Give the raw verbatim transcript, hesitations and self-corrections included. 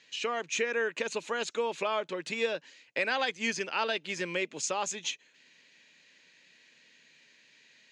sharp cheddar, queso fresco, flour tortilla, and I like using I like using maple sausage.